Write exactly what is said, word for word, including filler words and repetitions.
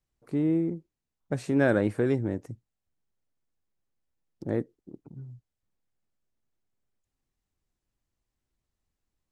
que a China era, infelizmente. É,